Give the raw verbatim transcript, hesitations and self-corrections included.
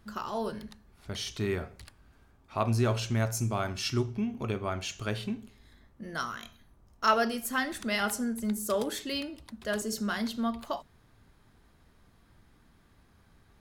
Kauen. Verstehe. Haben Sie auch Schmerzen beim Schlucken oder beim Sprechen? Nein, aber die Zahnschmerzen sind so schlimm, dass ich manchmal koche.